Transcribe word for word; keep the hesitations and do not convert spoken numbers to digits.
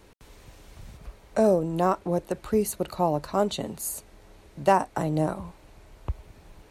Oh, not what the priests would call a conscience. That I know.